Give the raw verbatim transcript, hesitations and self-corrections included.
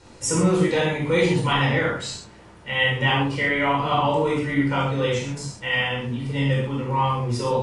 Some of those reducting equations might have errors, and that will carry all, uh, all the way through your calculations, and you can end up with the wrong result